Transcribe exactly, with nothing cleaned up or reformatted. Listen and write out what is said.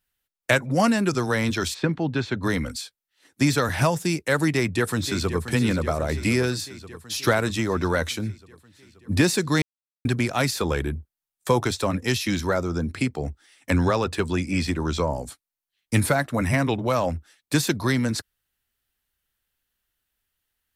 At one end of the range are simple disagreements. These are healthy, everyday differences of opinion about ideas, strategy, or direction. Disagreements tend to be isolated, focused on issues rather than people, and relatively easy to resolve. In fact, when handled well, disagreements